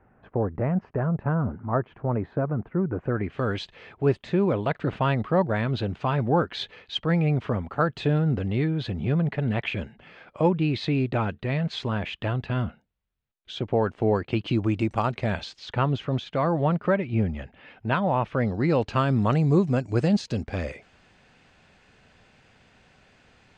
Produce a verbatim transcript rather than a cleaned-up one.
for Dance Downtown, March twenty-seventh through the thirty-first, with two electrifying programs and five works, springing from cartoon, the news, and human connection. O D C dot dance slash downtown. Support for K Q E D podcasts comes from Star One Credit Union, now offering real-time money movement with Instant Pay.